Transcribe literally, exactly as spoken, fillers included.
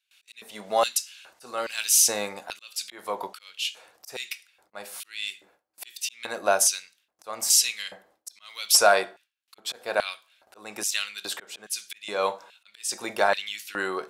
And if you want to learn how to sing, I'd love to be your vocal coach. Take my free fifteen minute lesson. It's on Singer. It's my website. Go check it out. The link is down in the description. It's a video. I'm basically guiding you through